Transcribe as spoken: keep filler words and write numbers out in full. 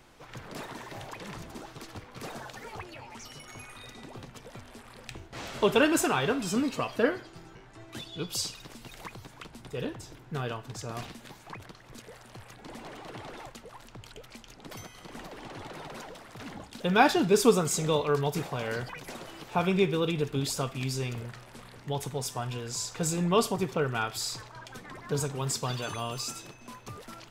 Oh, did I miss an item? Did something drop there? Oops. Did it? No, I don't think so. Imagine if this was on single or multiplayer, having the ability to boost up using multiple sponges. Because in most multiplayer maps, there's like one sponge at most.